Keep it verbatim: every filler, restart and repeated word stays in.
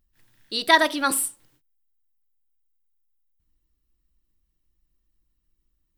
いただきます。